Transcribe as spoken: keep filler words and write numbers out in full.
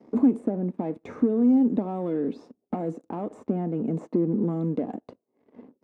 point seven five trillion dollars is outstanding in student loan debt.